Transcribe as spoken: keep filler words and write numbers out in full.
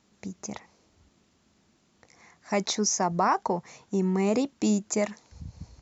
хочу собаку и mary питер